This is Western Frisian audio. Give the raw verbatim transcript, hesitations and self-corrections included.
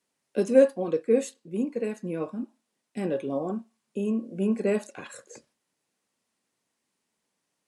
It wurdt oan de kust wynkrêft njoggen en it lân yn wynkrêft acht.